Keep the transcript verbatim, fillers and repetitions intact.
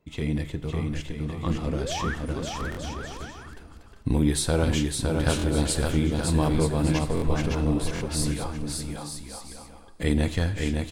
که اینک درشت آنها را از شیخ موی سرش تقریبا سفید اما ابروانش پشت هنوز سیاه. عینکش